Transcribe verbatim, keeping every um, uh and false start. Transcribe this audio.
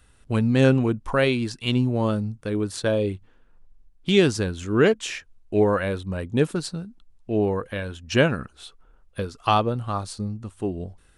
When men would praise anyone, they would say, "He is as rich or as magnificent or as generous as Aben Hassan the Fool."